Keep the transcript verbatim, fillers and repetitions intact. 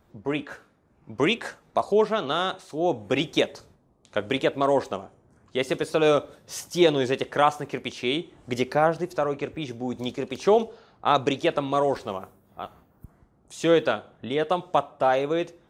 Brick. Brick похоже на слово брикет, как брикет мороженого. Я себе представляю стену из этих красных кирпичей, где каждый второй кирпич будет не кирпичом, а брикетом мороженого. Все это летом подтаивает